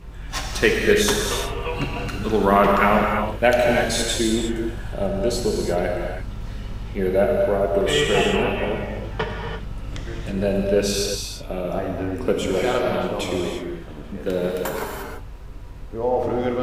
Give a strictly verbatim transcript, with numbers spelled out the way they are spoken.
take this little rod out. That connects to um, this little guy here. That rod goes straight in there. And then this uh, clips right onto the